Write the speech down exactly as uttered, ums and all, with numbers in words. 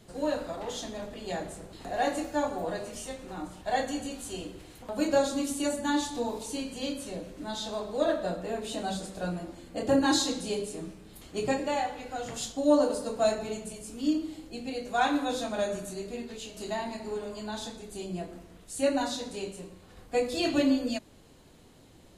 Такое хорошее мероприятие. Ради кого? Ради всех нас, ради детей. Вы должны все знать, что все дети нашего города, да и вообще нашей страны, это наши дети. И когда я прихожу в школу, выступаю перед детьми, и перед вами, уважаемые родители, и перед учителями, я говорю, не наших детей нет. Все наши дети, какие бы они ни были.